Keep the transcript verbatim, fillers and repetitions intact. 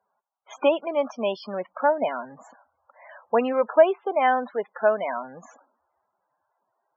Statement intonation with pronouns. When you replace the nouns with pronouns,